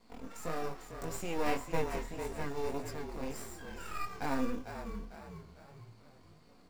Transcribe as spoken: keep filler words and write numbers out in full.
So you see like the little turquoise um,